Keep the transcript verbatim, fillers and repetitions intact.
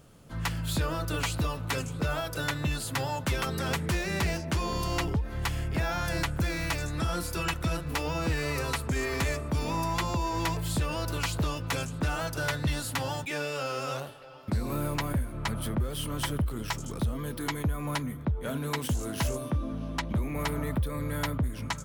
Все то, что когда-то не смог я на берегу. Я и ты, нас только двое, я сберегу. Все то, что когда-то не смог я. Милая моя, от тебя сносит крышу. Глазами ты меня мани, я не услышу. Думаю, никто не обижен.